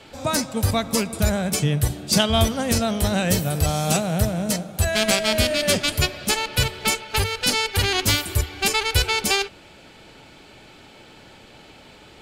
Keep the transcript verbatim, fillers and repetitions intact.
Bani cu facultate, șa-la-la-i, la-la-i, la-la.